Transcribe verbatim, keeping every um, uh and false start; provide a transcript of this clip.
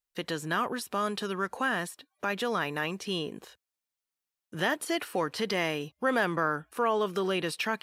if it does not respond to the request by July nineteenth. That's it for today. Remember, for all of the latest truck